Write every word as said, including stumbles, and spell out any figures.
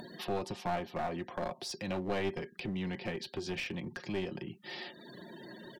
four to five value props in a way that communicates positioning clearly.